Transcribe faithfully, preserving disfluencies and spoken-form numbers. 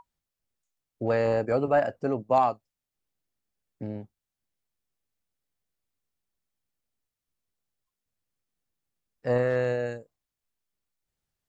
وبيقعدوا بقى يقتلوا في بعض. مم. آه